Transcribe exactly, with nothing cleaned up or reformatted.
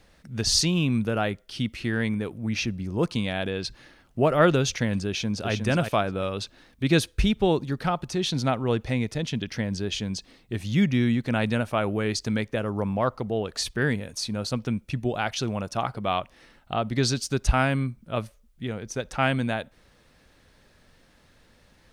The seam that I keep hearing that we should be looking at is, what are those transitions? transitions Identify I, those, because people, your competition's not really paying attention to transitions. If you do, you can identify ways to make that a remarkable experience, you know, something people actually want to talk about, uh, because it's the time of, you know, it's that time and that